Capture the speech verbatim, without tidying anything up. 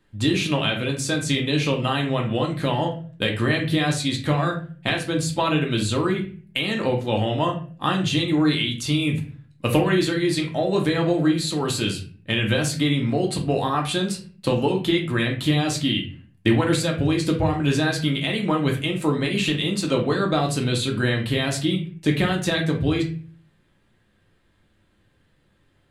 Additional evidence since the initial nine one one call that Graham Caskey's car has been spotted in Missouri and Oklahoma on January eighteenth. Authorities are using all available resources and investigating multiple options to locate Graham Caskey. The Winterset Police Department is asking anyone with information into the whereabouts of Mister Graham Caskey to contact the police.